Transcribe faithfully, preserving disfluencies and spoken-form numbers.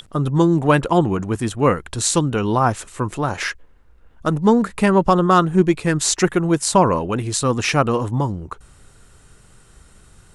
and Mung went onward with his work to sunder life from flesh. And Mung came upon a man who became stricken with sorrow when he saw the shadow of Mung.